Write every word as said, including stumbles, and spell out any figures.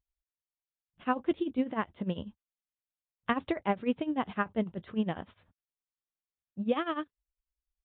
How could he do that to me? After everything that happened between us? Yeah,